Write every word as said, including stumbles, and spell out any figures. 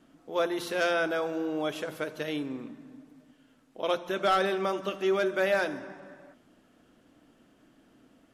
ولسانا وشفتين، ورتب على المنطق والبيان